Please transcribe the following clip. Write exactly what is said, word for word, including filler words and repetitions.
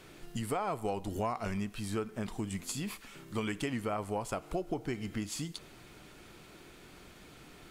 Il va avoir droit à un épisode introductif dans lequel il va avoir sa propre péripétie.